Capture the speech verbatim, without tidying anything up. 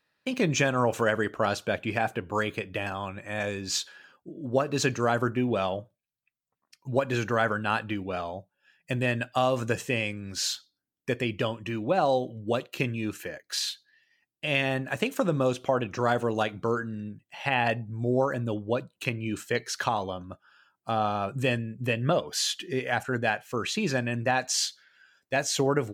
I think in general, for every prospect, you have to break it down as what does a driver do well? What does a driver not do well? And then of the things that they don't do well, what can you fix? And I think for the most part, a driver like Burton had more in the what can you fix column uh, than than most after that first season. And that's that's sort of